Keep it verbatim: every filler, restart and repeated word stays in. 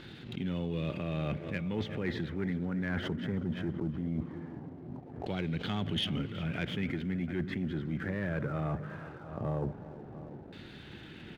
you know, uh, uh, at most places, winning one national championship would be quite an accomplishment. I, I think as many good teams as we've had, uh, uh,